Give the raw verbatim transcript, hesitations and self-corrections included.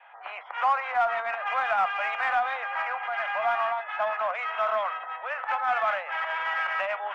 Historia de Venezuela, primera vez que un venezolano lanza un no-hit no-run. Wilson Álvarez debutó.